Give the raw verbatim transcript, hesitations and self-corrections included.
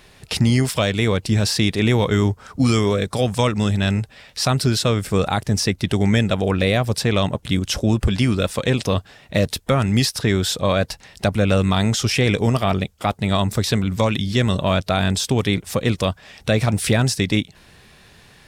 knive fra elever, de har set elever øve, udøve grov vold mod hinanden. Samtidig så har vi fået aktindsigt i dokumenter, hvor lærere fortæller om at blive truet på livet af forældre, at børn mistrives, og at der bliver lavet mange sociale underretninger om for eksempel vold i hjemmet, og at der er en stor del forældre, der ikke har den fjerneste idé